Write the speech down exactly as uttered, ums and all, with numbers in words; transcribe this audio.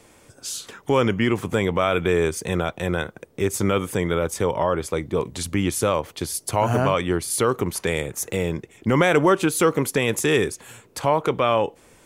Well, and the beautiful thing about it is, and I, and I, it's another thing that I tell artists, like, just be yourself. Just talk uh-huh. about your circumstance. And no matter what your circumstance is, talk about